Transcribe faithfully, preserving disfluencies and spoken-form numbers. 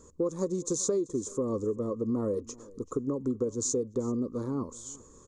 What had he to say to his father about the marriage that could not be better said down at the house?